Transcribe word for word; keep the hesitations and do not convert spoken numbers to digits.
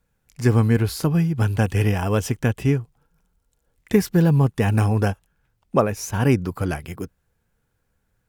जब मेरो सबैभन्दा धेरै आवश्यकता थियो, त्यसबेला म त्यहाँ नहुँदा मलाई साह्रै दुःख लागेको।